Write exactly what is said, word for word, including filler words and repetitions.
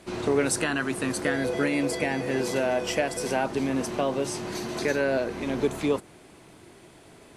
So we're going to scan everything, scan his brain, scan his uh, chest, his abdomen, his pelvis, get a you know good feel.